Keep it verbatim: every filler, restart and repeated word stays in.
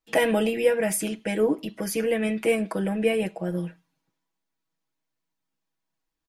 Habita en Bolivia, Brasil, Perú y posiblemente en Colombia y Ecuador.